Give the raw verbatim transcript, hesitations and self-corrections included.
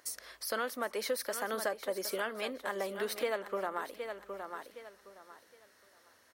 són els mateixos que s'han usat tradicionalment en la indústria del programari.